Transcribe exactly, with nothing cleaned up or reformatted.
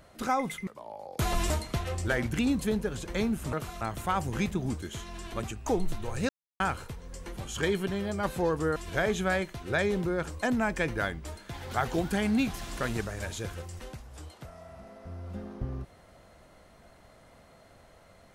Trouwt. Lijn drieëntwintig is één vlucht naar favoriete routes, want je komt door heel Den Haag. Van Scheveningen naar Voorburg, Rijswijk, Leijenburg en naar Kijkduin. Waar komt hij niet, kan je bijna zeggen.